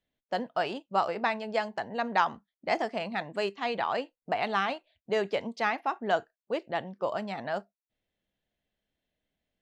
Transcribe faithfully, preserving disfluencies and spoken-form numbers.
Tỉnh ủy và Ủy ban Nhân dân tỉnh Lâm Đồng để thực hiện hành vi thay đổi, bẻ lái, điều chỉnh trái pháp luật, quyết định của nhà nước.